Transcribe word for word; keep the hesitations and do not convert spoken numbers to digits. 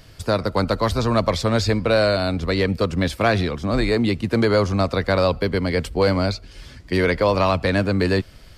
Quant acostes a una persona sempre ens veiem tots més fràgils, no? Diguem, i aquí també veus una altra cara del Pepe amb aquests poemes que jo crec que valdrà la pena també llegir.